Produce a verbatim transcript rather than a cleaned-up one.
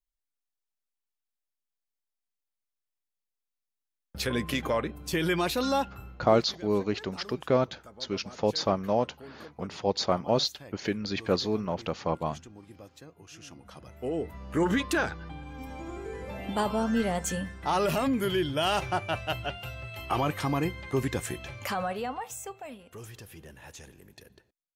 Karlsruhe Richtung Stuttgart. Zwischen Pforzheim Nord und Pforzheim Ost befinden sich Personen auf der Fahrbahn. বাবা আমি রাজি আলহামদুলিল্লাহ আমার খামারে প্রভিটা ফিড খামারি আমার superhit প্রভিটা feed and hatchery limited